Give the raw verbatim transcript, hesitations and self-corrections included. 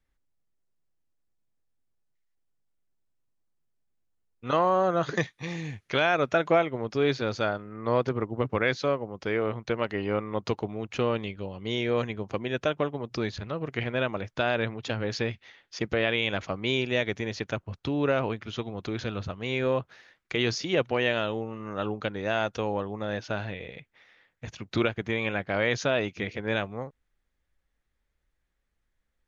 No, no, claro, tal cual, como tú dices, o sea, no te preocupes por eso, como te digo, es un tema que yo no toco mucho, ni con amigos, ni con familia, tal cual como tú dices, ¿no? Porque genera malestares, muchas veces siempre hay alguien en la familia que tiene ciertas posturas, o incluso como tú dices, los amigos, que ellos sí apoyan a algún, algún candidato o alguna de esas eh, estructuras que tienen en la cabeza y que generan, ¿no?